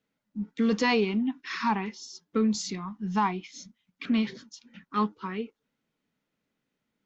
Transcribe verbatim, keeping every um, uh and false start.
Blodeuyn, Paris, Bownsio, Ddaeth, Cnicht, Alpau.